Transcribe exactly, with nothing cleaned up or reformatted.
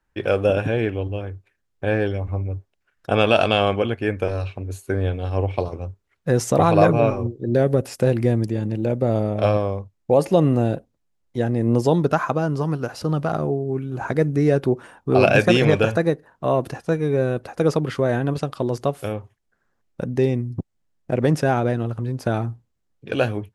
يا ده هايل والله. هايل يا محمد. انا لا انا بقول لك ايه، انت حمستني، انا هروح العبها. الصراحة هروح اللعبة العبها. اللعبة تستاهل جامد يعني اللعبة. اه. واصلا يعني النظام بتاعها بقى، نظام الأحصنة بقى والحاجات ديت و- على وبس هي قديمه ده. بتحتاج اه بتحتاج بتحتاج صبر شوية. يعني انا مثلا خلصتها في اه. قد ايه؟ أربعين ساعة باين ولا خمسين ساعة. يا لهوي.